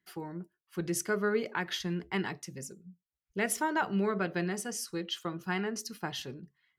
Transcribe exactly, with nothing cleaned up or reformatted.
platform for discovery, action, and activism. Let's find out more about Vanessa's switch from finance to fashion